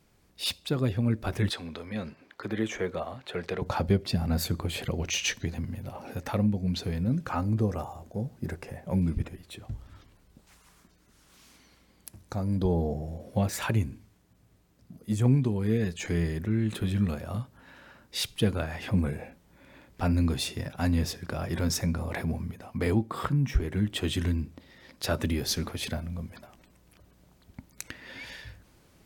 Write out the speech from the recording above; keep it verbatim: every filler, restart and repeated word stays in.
십자가형을 받을 정도면 그들의 죄가 절대로 가볍지 않았을 것이라고 추측이 됩니다. 그래서 다른 복음서에는 강도라고 이렇게 언급이 되어 있죠. 강도와 살인, 이 정도의 죄를 저질러야 십자가형을 받는 것이 아니었을까 이런 생각을 해봅니다. 매우 큰 죄를 저지른 자들이었을 것이라는 겁니다.